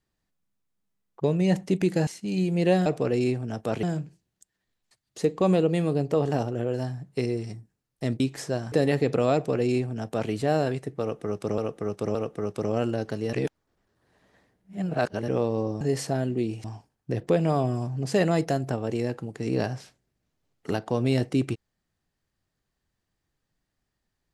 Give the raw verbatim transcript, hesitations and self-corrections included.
Comidas típicas, sí, mira, por ahí una parrilla. Se come lo mismo que en todos lados, la verdad. Eh, en pizza. Tendrías que probar por ahí una parrillada, ¿viste? Por, por, por, por, por, por probar la calidad. En la calor de San Luis. No. Después no, no sé, no hay tanta variedad como que digas la comida típica.